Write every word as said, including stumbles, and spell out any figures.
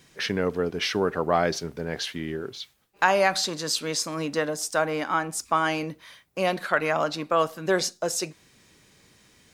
over the short horizon of the next few years? I actually just recently did a study on spine and cardiology both, and there's a significant